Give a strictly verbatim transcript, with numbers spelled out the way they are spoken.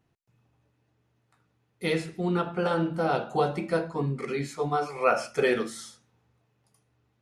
Es una planta acuática con rizomas rastreros.